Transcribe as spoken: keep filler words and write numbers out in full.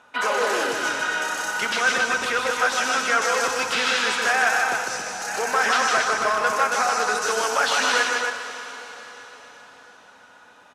Get money with killing, my shoes got rolled, we killing this style. For my house like a ball, if my closet is throwing my shoe ready.